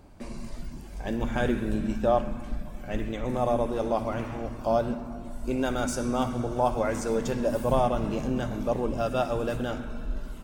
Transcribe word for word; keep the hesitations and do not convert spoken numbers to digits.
عن محارب بن دثار عن ابن عمر رضي الله عنه قال: إنما سماهم الله عز وجل أبرارا لأنهم بروا الآباء والأبناء،